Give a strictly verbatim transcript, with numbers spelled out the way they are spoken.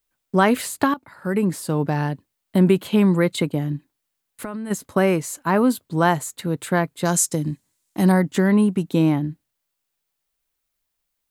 Life stopped hurting so bad and became rich again. From this place, I was blessed to attract Justin, and our journey began.